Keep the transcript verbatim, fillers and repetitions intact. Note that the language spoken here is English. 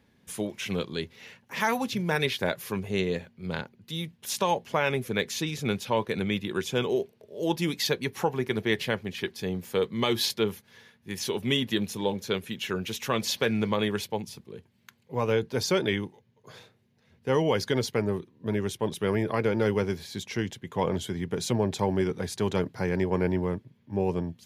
fortunately. How would you manage that from here, Matt? Do you start planning for next season and target an immediate return, or, or do you accept you're probably going to be a championship team for most of the sort of medium to long-term future and just try and spend the money responsibly? Well, they're, they're certainly... They're always going to spend the money responsibly. I mean, I don't know whether this is true, to be quite honest with you, but someone told me that they still don't pay anyone anywhere more than